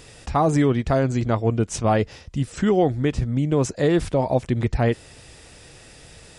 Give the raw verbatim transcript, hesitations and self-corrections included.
Tarsio, die teilen sich nach Runde zwei die Führung mit minus elf, doch auf dem geteilten